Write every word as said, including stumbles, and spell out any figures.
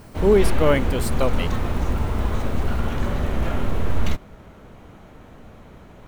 Who is going to stop me?